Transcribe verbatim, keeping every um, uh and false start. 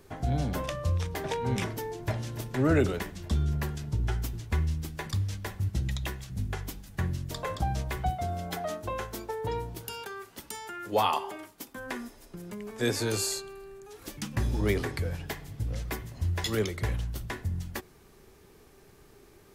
Mm. Mm. Really good. Wow. This is really good. Really good.